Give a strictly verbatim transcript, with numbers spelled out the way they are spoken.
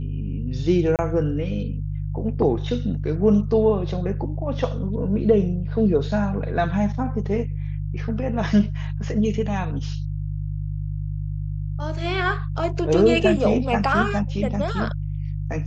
G-Dragon ấy cũng tổ chức một cái World Tour, trong đấy cũng có chọn Mỹ Đình, không hiểu sao lại làm hai phát như thế, thì không biết là nó sẽ như thế nào nhỉ. Ờ thế hả? Ơi tôi chưa Ừ, nghe cái tháng vụ chín mà tháng chín có tháng Mỹ chín Đình tháng chín á. tháng